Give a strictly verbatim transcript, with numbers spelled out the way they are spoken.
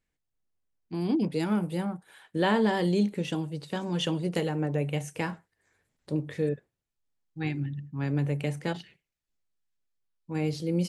Mhm, bien, bien. Là, là, l'île que j'ai envie de faire, moi, j'ai envie d'aller à Madagascar. Donc, euh, ouais, Mad- ouais, Madagascar, je- ouais, je l'ai mis